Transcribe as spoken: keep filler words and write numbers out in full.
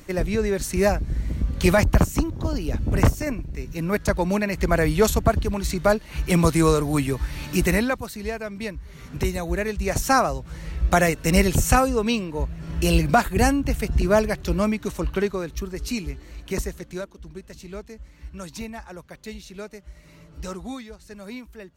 de la biodiversidad, que va a estar cinco días presente en nuestra comuna, en este maravilloso parque municipal, es motivo de orgullo. Y tener la posibilidad también de inaugurar el día sábado, para tener el sábado y domingo el más grande festival gastronómico y folclórico del sur de Chile, que es el Festival Costumbrista Chilote, nos llena a los castreños y chilotes de orgullo, se nos infla el